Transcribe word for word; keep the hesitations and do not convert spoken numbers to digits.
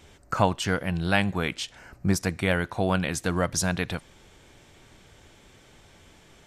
culture and language. Mister Gary Cohen is the representative.